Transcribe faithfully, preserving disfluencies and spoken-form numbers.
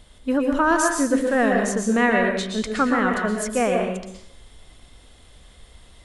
You have passed through the furnace of marriage and come out unscathed.